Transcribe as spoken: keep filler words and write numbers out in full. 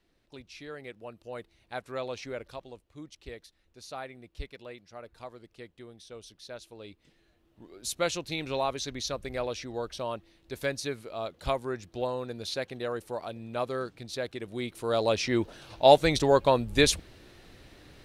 cheering at one point after L S U had a couple of pooch kicks, deciding to kick it late and try to cover the kick, doing so successfully. Special teams will obviously be something L S U works on. Defensive uh, coverage blown in the secondary for another consecutive week for L S U. All things to work on this